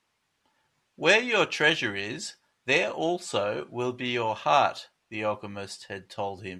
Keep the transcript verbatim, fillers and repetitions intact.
"Where your treasure is, there also will be your heart," the alchemist had told him.